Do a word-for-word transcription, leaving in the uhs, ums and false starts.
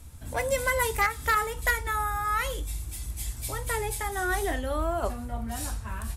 อ้วนยิ้มอะไรคะตาเล็กตาน้อยอ้วนตาเล็กตาน้อยเหรอลูกชมนมแล้วเหรอคะ